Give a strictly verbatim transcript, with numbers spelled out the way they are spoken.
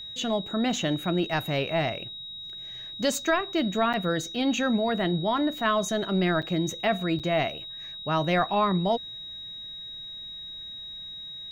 additional permission from the F A A. Distracted drivers injure more than one thousand Americans every day. While there are multiple